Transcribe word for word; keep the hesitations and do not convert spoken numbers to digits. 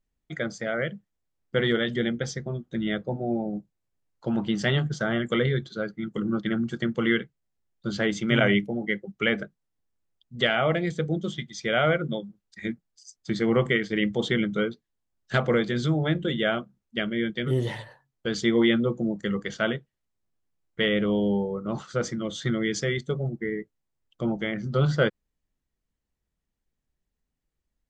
alcancé a ver, pero yo la, yo la empecé cuando tenía como, como quince años que estaba en el colegio y tú sabes que en el colegio uno tiene mucho tiempo libre. Entonces ahí sí me la vi como que completa. Ya ahora en este punto, si quisiera ver, no, estoy seguro que sería imposible. Entonces aproveché en su momento y ya, ya medio entiendo. Y ya. Entonces sigo viendo como que lo que sale, pero no, o sea, si no, si no hubiese visto como que, como que entonces, ¿sabes?